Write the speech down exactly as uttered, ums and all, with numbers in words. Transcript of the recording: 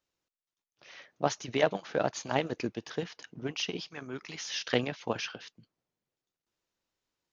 Was die Werbung für Arzneimittel betrifft, wünsche ich mir möglichst strenge Vorschriften.